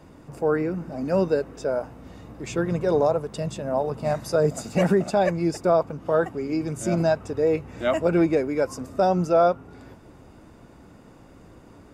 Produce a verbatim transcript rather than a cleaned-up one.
for you. I know that uh, you're sure going to get a lot of attention at all the campsites and every time you stop and park. We've even seen yeah. that today. Yep. What do we get? We got some thumbs up.